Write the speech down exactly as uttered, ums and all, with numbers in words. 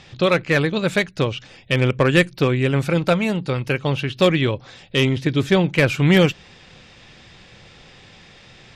Doctora, que alegó defectos en el proyecto y el enfrentamiento entre consistorio e institución que asumió